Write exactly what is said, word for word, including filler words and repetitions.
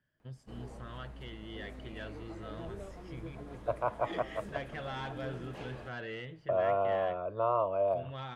Não, não são aquele, aquele azulzão assim, daquela água azul transparente, né? Ah, que é não, é. Uma